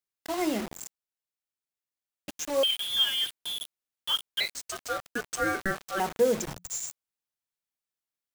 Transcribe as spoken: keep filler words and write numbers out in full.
science. Buildings.